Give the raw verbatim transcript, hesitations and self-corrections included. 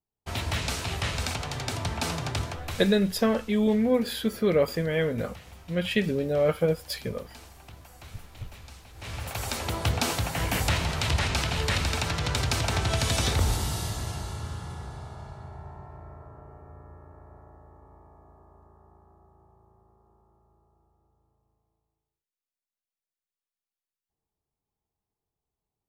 Ala netta iwumi ur ssutureɣ timεiwna, mačči d win ayɣef ara tettekleḍ.